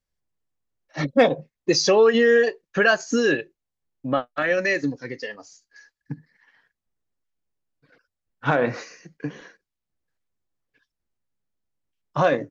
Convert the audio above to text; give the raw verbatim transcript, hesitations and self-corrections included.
で、醤油プラス、ママヨネーズもかけちゃいます。はい。はい。